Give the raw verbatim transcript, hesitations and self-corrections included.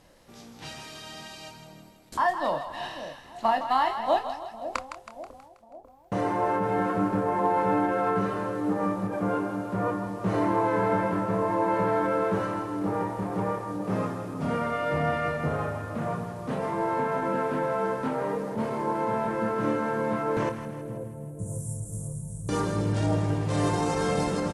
Also, zwei, drei und...